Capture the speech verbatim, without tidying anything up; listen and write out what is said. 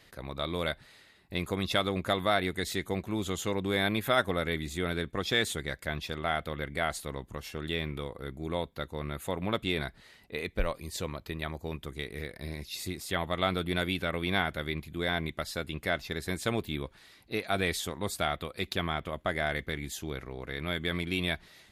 Da allora è incominciato un calvario che si è concluso solo due anni fa con la revisione del processo che ha cancellato l'ergastolo prosciogliendo eh, Gulotta con formula piena, eh, però insomma teniamo conto che eh, eh, ci, stiamo parlando di una vita rovinata, ventidue anni passati in carcere senza motivo, e adesso lo Stato è chiamato a pagare per il suo errore. Noi abbiamo in linea